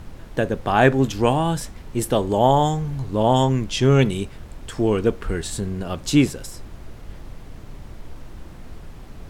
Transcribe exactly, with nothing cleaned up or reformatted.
that the Bible draws is the long, long journey toward the person of Jesus.